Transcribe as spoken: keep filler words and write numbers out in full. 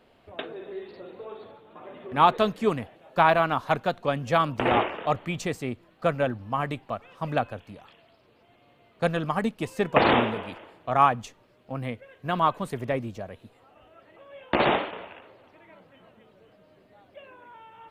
इन आतंकियों ने कायराना हरकत को अंजाम दिया और पीछे से कर्नल माडिक पर हमला कर दिया। कर्नल माडिक के सिर पर गोली लगी और आज उन्हें नम आंखों से विदाई दी जा रही है।